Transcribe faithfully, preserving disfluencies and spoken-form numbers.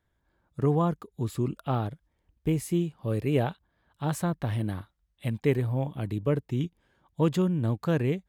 ᱨᱳᱣᱟᱨᱠ ᱩᱥᱩᱞ ᱟᱨ ᱯᱮᱥᱤ ᱦᱳᱭ ᱨᱮᱭᱟᱜ ᱟᱥᱟ ᱛᱟᱦᱮᱸᱱᱟ, ᱮᱱᱛᱮᱨᱮᱦᱚᱸ ᱟᱹᱰᱤ ᱵᱟᱹᱲᱛᱤ ᱳᱡᱳᱱ ᱱᱟᱹᱣᱠᱟᱹ ᱨᱮ